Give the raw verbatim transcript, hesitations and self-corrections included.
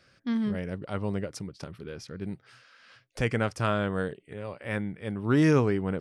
mm-hmm. right? I've, I've only got so much time for this, or I didn't take enough time, or, you know, and, and really when it